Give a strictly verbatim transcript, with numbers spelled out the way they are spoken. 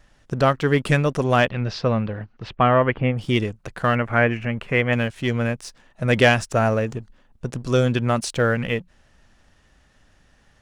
The doctor rekindled the light in the cylinder. The spiral became heated. The current of hydrogen came in in a few minutes, and the gas dilated, but the balloon did not stir an inch.